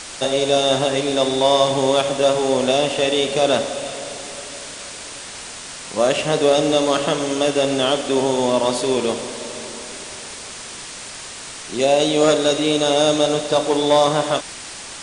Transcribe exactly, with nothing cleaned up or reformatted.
لا إله إلا الله وحده لا شريك له، وأشهد أن محمدًا عبده ورسوله. يا أيها الذين آمنوا اتقوا الله حق